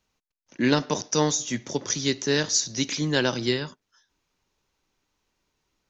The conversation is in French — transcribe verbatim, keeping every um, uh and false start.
L'importance du propriétaire se décline à l'arrière.